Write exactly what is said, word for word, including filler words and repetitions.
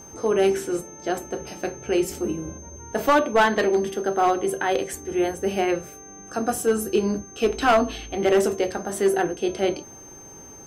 Codex is just the perfect place for you. The fourth one that I'm going to talk about is iExperience. They have campuses in Cape Town and the rest of their campuses are located